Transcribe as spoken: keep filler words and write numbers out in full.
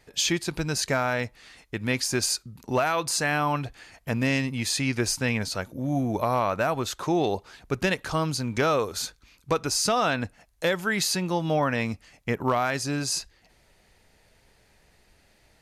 It shoots up in the sky. It makes this loud sound, and then you see this thing, and it's like, ooh, ah, that was cool. But then it comes and goes. But the sun, every single morning, it rises